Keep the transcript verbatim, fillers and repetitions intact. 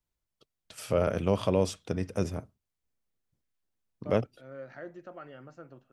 فاللي هو خلاص ابتديت ازهق. طب بس. آه، الحاجات دي طبعا يعني مثلا انت بتحط